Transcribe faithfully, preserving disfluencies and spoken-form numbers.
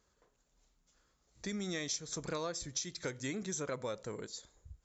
ты меня еще собралась учить как деньги зарабатывать